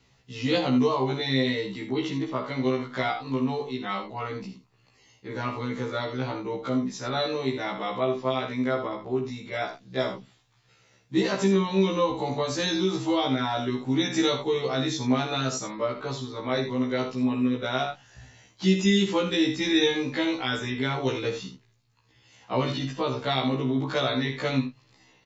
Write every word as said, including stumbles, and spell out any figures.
je hando a wani jiboci ndi fakan gora ka ngono ina gorandi irgan fo ka zabil hando kan bisalano ina babal fa dinga babodi ga dav bi atini ngono kon conseil douze fois na le courrier tira koyo ali sumana samba kasu zamai gon ga tumonno da kiti fonde tiriyan kan azaiga wallafi awal kiti fa zaka amadu bubukara ne kan